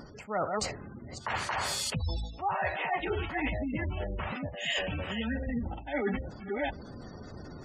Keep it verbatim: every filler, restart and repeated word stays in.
throat. Why can't you say it? I would swear.